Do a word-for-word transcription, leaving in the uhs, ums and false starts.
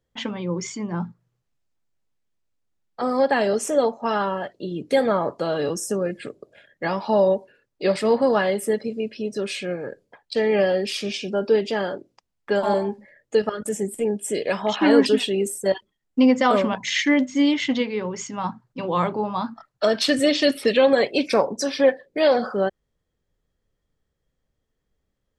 什么游戏呢？嗯，我打游戏的话，以电脑的游戏为主，然后有时候会玩一些 P V P，就是真人实时的对战，跟哦，对方进行竞技，然后还有就是是一些，那个叫什么嗯，吃鸡，是这个游戏吗？你玩过吗？呃，吃鸡是其中的一种，就是任何